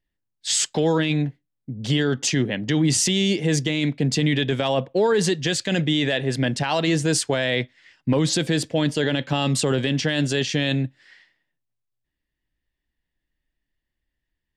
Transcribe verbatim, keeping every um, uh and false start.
scoring gear to him? Do we see his game continue to develop, or is it just going to be that his mentality is this way? Most of his points are going to come sort of in transition.